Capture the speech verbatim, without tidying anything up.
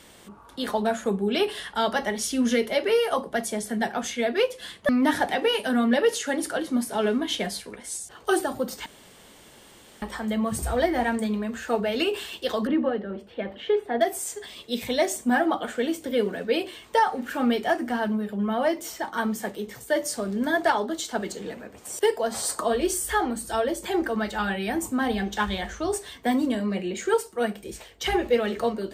იყო გაშვებული პატარა სიუჟეტები ოკუპაციასთან დაკავშირებით და ნახატები, რომლებიც ჩვენი სკოლის მოსწავლეებმა შეასრულეს. ოცდახუთ თამდე მოსწავლე და რამდენიმე მშობელი იყო გრიბოედოვის თეატრში, სადაც იხილეს მარო მაყაშვილის დღიურები და უფრო მეტად განვიღრმავეთ ამ საკითხზე ცოდნა და ალბათ შთაბეჭდილებებიც. ბეკოს სკოლის სამოსწავლეს თემიკო მაჭავარიანს, მარიამ ჭაღიაშვილს და ნინო ემერლიშვილს პროექტის ჩემი პირველი კომპიუტერი